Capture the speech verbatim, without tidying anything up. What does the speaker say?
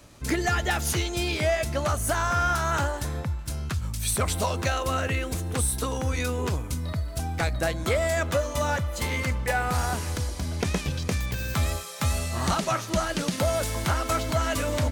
Глядя в синие глаза, все, что говорил впустую, когда не было тебя. Обошла любовь, обошла любовь.